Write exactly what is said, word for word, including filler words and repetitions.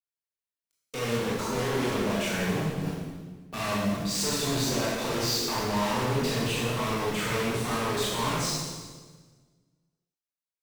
and the clarity of that training. Um, systems that place a lot of attention on the train final response